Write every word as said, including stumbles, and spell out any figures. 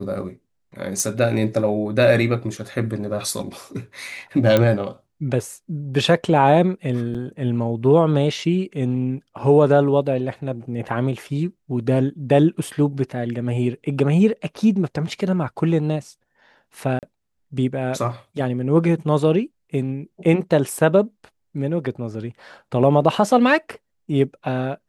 ده قوي. يعني صدقني انت لو ده قريبك مش هتحب ان ده يحصل له. بأمانة بقى. بس بشكل عام ال- الموضوع ماشي ان هو ده الوضع اللي احنا بنتعامل فيه، وده ال- ده الاسلوب بتاع الجماهير. الجماهير اكيد ما بتعملش كده مع كل الناس، فبيبقى صح. يعني من وجهة نظري ان انت السبب. من وجهة نظري طالما ده حصل معاك، يبقى